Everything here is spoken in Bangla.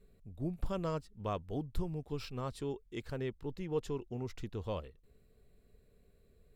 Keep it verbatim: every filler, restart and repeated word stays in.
গুম্ফা নাচ বা বৌদ্ধ মুখোশ নাচও এখানে প্রতি বছর অনুষ্ঠিত হয়।